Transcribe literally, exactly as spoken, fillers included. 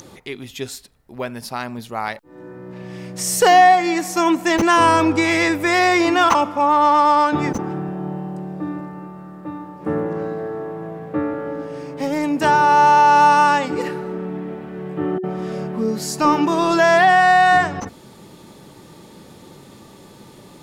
It was just when the time was right. Say something, I'm giving up on you. And I will stumble and